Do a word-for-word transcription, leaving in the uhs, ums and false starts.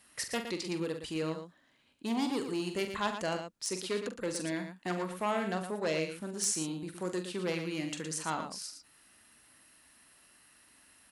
expected he would appeal. Immediately they packed up, secured the prisoner, and were far enough away from the scene before the curé re-entered his house.